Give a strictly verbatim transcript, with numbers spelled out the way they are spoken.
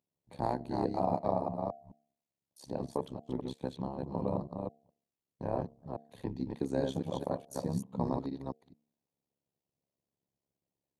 K G A A. Ist die Antwortmöglichkeit nein, oder? Ja, Kreditgesellschaft auf Aktien, Kommanditen.